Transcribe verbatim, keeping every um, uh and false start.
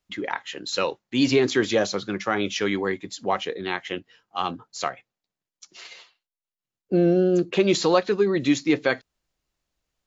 to action. So the easy answer is yes. I was going to try and show you where you could watch it in action. Um, sorry. Mm, can you selectively reduce the effect